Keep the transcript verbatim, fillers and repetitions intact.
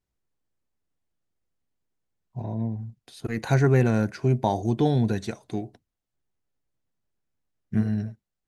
哦，所以它是为了出于保护动物的角度。嗯。